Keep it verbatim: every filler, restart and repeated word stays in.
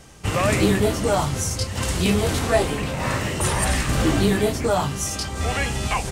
Right. Unit lost. Unit ready. Unit lost. Moving out.